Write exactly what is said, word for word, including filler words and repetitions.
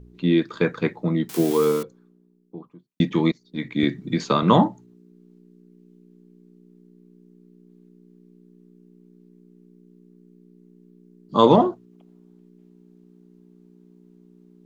qui est très très connu pour, euh, pour tout ce qui est touristique et, et ça, non? Ah bon?